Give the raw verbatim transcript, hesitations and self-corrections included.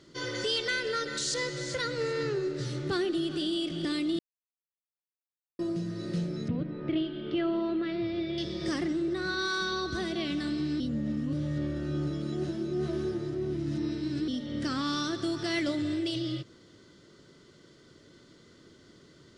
നക്ഷത്രം പണിതീർത്തണി പുത്രിക്കോമൽ കർണാഭരണം കാതുകളൊന്നിൽ